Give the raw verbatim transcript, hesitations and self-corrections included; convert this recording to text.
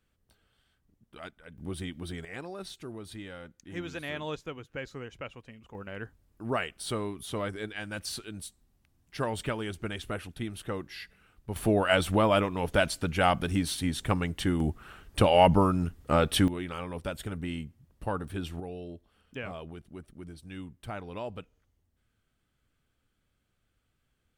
I, I, was he was he an analyst or was he a? He, he was, was an a, analyst that was basically their special teams coordinator. Right. So so I and, and that's and Charles Kelly has been a special teams coach before as well. I don't know if that's the job that he's he's coming to to Auburn uh, to. You know, I don't know if that's going to be part of his role. Yeah. Uh, with with with his new title at all, but